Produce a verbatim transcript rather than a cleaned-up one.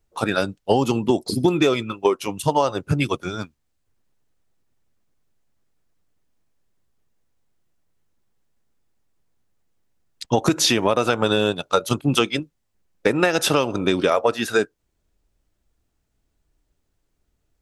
역할이 난 어느 정도 구분되어 있는 걸 좀 선호하는 편이거든. 어, 그치. 말하자면은 약간 전통적인 옛날처럼 근데 우리 아버지 세대